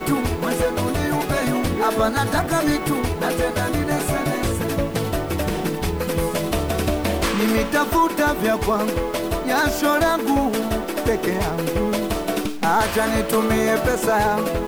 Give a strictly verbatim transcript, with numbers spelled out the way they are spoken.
tu mwenzenu ni ubeyu, hapa nataka mitu na tena ninesenese. Nimitafuta vya kwangu, jasho langu peke yangu, acha nitumie pesa yangu